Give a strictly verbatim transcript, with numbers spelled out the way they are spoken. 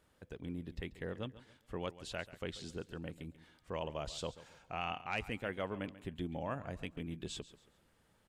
that we need to take care of them for what the sacrifices that they're making for all of us. So uh, I think our government could do more. I think we need to support